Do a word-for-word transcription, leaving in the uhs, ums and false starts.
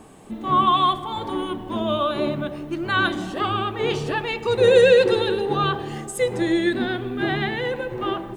Enfant de poème, il n'a jamais, jamais connu de loi. Si tu ne m'aimes pas,